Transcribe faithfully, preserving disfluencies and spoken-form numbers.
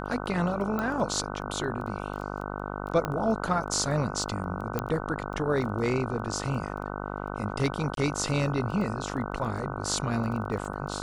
I cannot allow such absurdity." But Walcott silenced him with a deprecatory wave of his hand, and taking Kate's hand in his, replied with smiling indifference,